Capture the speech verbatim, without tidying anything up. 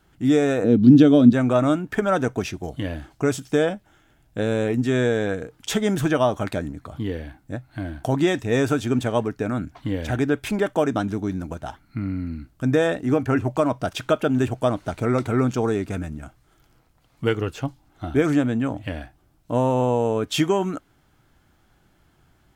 이게 문제가 언젠가는 표면화될 것이고 예. 그랬을 때 에, 이제 책임 소재가 갈 게 아닙니까? 예. 예? 예. 거기에 대해서 지금 제가 볼 때는 예. 자기들 핑계거리 만들고 있는 거다. 음. 근데 이건 별 효과는 없다. 집값 잡는데 효과는 없다. 결론, 결론적으로 얘기하면요. 왜 그렇죠? 아. 왜 그러냐면요. 예. 어, 지금